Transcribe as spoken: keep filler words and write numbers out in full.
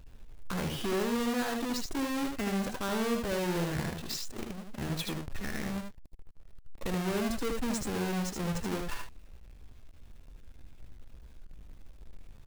I hear your majesty, and I obey your majesty, answered Perrin, and went with his ladies into the palace.